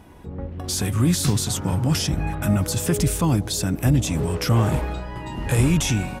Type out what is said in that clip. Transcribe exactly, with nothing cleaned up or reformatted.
Save resources while washing and up to fifty-five percent energy while drying. A E G